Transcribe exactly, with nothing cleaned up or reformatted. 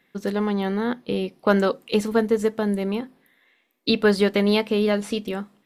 dos de la mañana, eh, cuando eso fue antes de pandemia, y pues yo tenía que ir al sitio.